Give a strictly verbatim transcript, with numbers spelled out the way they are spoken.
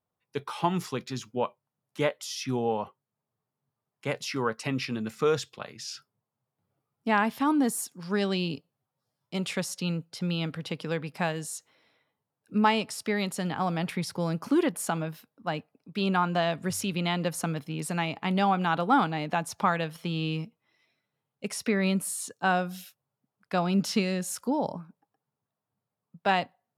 the conflict is what gets your gets your attention in the first place. Yeah, I found this really interesting to me in particular because my experience in elementary school included some of like being on the receiving end of some of these. And I, I know I'm not alone. I, that's part of the experience of going to school. But